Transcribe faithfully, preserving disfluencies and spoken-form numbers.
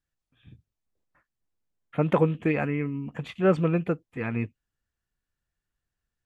فانت كنت يعني ما كانش ليه لازمه ان انت ت- يعني